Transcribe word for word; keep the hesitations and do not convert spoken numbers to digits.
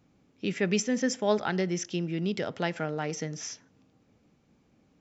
if your businesses fall under this scheme you need to apply for a licence